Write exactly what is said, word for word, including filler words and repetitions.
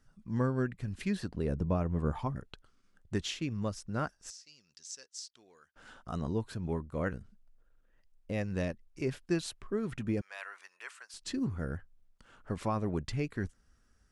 murmured confusedly at the bottom of her heart that she must not seem to set store on the Luxembourg garden, and that if this proved to be a matter of indifference to her, her father would take her